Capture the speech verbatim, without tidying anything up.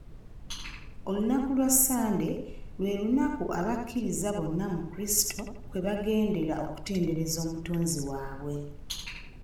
Olunaku lwa Sande lwe lunaku abakkiriza bonna mu Kristo kwe bagendera okutendereza Omutonzi waabwe.